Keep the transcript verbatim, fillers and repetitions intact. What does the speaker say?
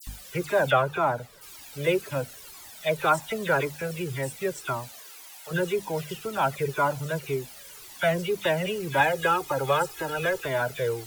ਇੱਕ ਅਦਾਕਾਰ, ਲੇਖਕ, ऐं कास्टिंग डायरेक्टर जी हैसियत सां हुन जी कोशिशुनि आख़िरकार हुन खे पंहिंजी पहिरीं हिदायत ॾांहुं परवाज़ करण लाइ तयारु कयो।